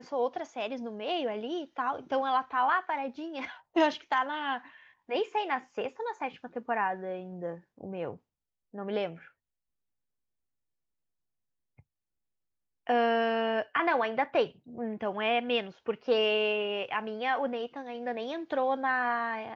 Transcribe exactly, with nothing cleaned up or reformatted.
outras séries no meio ali e tal. Então ela tá lá paradinha. Eu acho que tá na... Nem sei, na sexta ou na sétima temporada ainda, o meu. Não me lembro. Uh... Ah, não, ainda tem. Então é menos, porque a minha, o Nathan ainda nem entrou na,